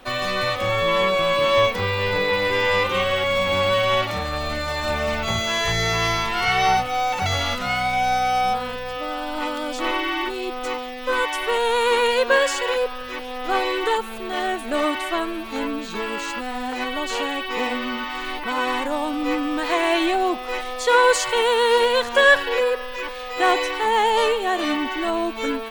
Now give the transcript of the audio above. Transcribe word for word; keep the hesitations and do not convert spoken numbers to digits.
Schichtig liep, dat hij er in het lopen